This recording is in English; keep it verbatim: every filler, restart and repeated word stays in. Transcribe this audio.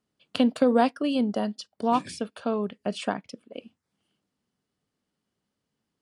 Can correctly indent blocks of code attractively.